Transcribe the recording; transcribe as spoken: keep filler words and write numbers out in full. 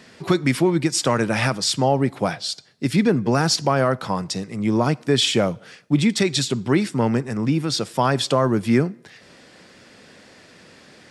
Quick, before we get started, I have a small request. If you've been blessed by our content and you like this show, would you take just a brief moment and leave us a five-star review?